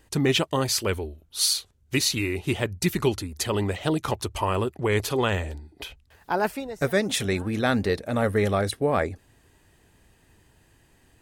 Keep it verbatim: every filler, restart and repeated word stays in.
to measure ice levels. This year, he had difficulty telling the helicopter pilot where to land. Eventually, we landed and I realised why.